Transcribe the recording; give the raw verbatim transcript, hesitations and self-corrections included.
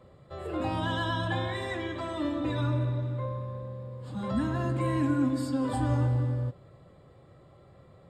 나를 보며 환하게 웃어줘.